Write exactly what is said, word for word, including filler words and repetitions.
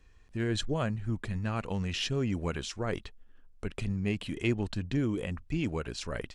There is one who can not only show you what is right, but can make you able to do and be what is right.